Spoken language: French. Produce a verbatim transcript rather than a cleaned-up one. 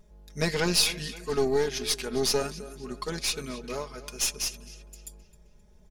Maigret suit Holloway jusqu'à Lausanne où le collectionneur d'art est assassiné.